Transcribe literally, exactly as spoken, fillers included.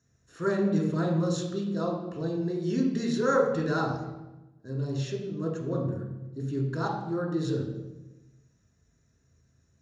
Friend, if I must speak out plainly, you deserve to die, and I shouldn't much wonder if you got your desert.